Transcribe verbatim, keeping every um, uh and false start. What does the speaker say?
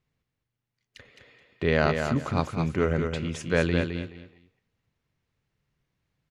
Der Flughafen Durham Tees Valley